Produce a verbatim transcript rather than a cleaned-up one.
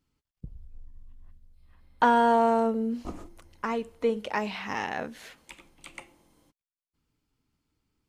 Um, I think I have.